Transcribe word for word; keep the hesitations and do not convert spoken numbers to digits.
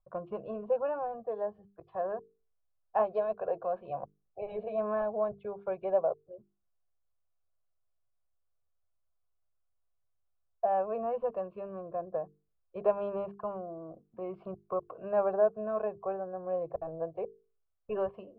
canción y seguramente la has escuchado. Ah, ya me acordé cómo se llama. Eh, se llama Won't You Forget About Me. Ah, bueno, esa canción me encanta. Y también es como de synth pop. La verdad no recuerdo el nombre del cantante. Digo, sí,